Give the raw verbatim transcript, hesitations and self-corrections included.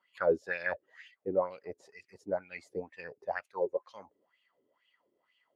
because uh, you know it's it- it's not a nice thing to, to have to overcome.